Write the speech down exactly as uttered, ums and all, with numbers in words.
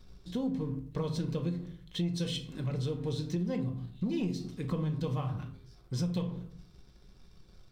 stóp procentowych, czyli coś bardzo pozytywnego, nie jest komentowana. Za to